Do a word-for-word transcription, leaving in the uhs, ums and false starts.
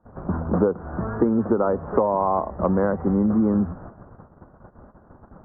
the things that I saw American Indians